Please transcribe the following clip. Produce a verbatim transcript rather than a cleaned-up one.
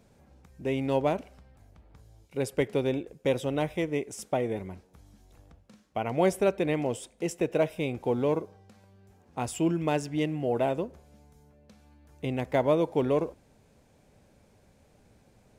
de innovar respecto del personaje de Spider-Man. Para muestra tenemos este traje en color azul más bien morado, en acabado color